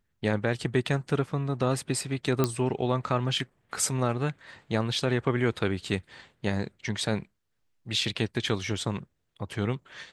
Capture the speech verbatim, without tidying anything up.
Yani belki backend tarafında daha spesifik ya da zor olan karmaşık kısımlarda yanlışlar yapabiliyor tabii ki. Yani çünkü sen bir şirkette çalışıyorsan atıyorum.